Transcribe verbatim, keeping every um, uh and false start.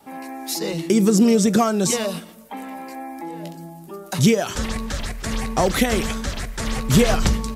Eva's music on this. Yeah. Yeah. Okay. Yeah.